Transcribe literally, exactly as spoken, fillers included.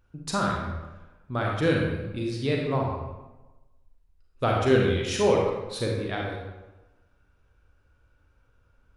Time. My journey is yet long. Thy journey is short, said the abbot.